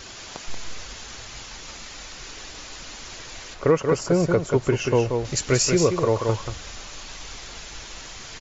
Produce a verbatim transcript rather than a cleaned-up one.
Крошка сын к отцу пришел и спросила кроха: